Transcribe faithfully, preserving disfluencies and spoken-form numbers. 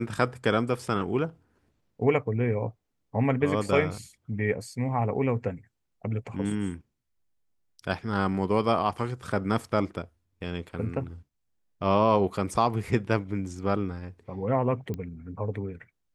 انت خدت الكلام ده في سنة اولى؟ اولى كليه اه. هما اه البيزك ده. ساينس بيقسموها على اولى وتانية قبل التخصص. امم احنا الموضوع ده اعتقد خدناه في تالتة، يعني فانت كان اه وكان صعب جدا بالنسبة لنا يعني. طب وايه علاقته بال- بالهاردوير؟